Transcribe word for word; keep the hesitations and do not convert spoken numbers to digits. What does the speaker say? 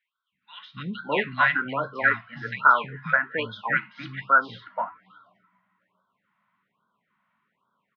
Most of the nightlife in the town is centered on beachfront spots.